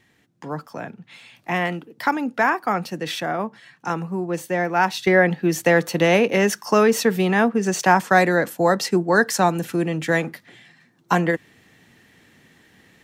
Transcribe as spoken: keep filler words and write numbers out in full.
Brooklyn. And coming back onto the show, um, who was there last year and who's there today, is Chloe Servino, who's a staff writer at Forbes, who works on the food and drink under